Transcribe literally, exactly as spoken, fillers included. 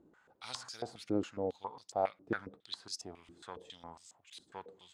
Аз харесвам страшно много това, тяхното присъствие в социума, в обществото,